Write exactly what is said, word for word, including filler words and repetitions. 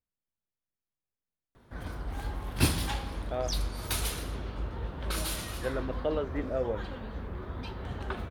اه، ده لما تخلص دي الاول.